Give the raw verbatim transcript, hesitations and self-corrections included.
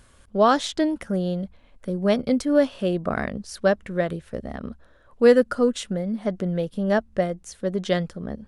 Washed and clean, they went into a hay barn swept ready for them, where the coachman had been making up beds for the gentlemen.